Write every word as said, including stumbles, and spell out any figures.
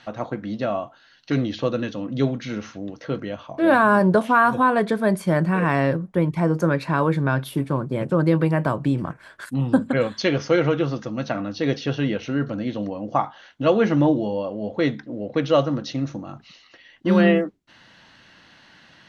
啊，它会比较就你说的那种优质服务特别好。然后对啊，你都花花了这份钱，他对。还对你态度这么差，为什么要去这种店？这种店不应该倒闭吗？嗯，没有这个，所以说就是怎么讲呢？这个其实也是日本的一种文化。你知道为什么我我会我会知道这么清楚吗？因嗯为